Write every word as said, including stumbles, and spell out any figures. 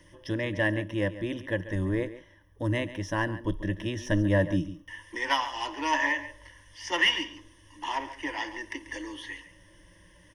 चुने जाने की अपील करते हुए उन्हें किसान पुत्र की संज्ञा दी। मेरा आग्रह है सभी भारत के राजनीतिक दलों से